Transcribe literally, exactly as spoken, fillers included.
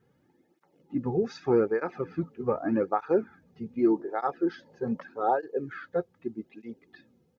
Die Berufsfeuerwehr verfügt über eine Wache, die geografisch zentral im Stadtgebiet liegt.